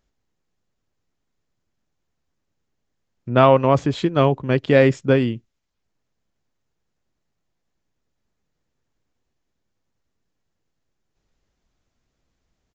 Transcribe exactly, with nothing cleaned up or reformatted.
Não, não assisti não. Como é que é isso daí?